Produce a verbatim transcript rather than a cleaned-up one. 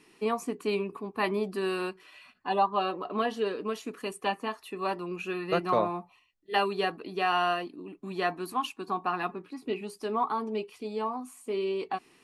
C'était une compagnie de alors, heu, moi je moi je suis prestataire, tu vois? Donc je vais D'accord. dans là où il y a b il y a où où il y a besoin, je peux t'en parler un peu plus, mais justement un de mes clients, c'est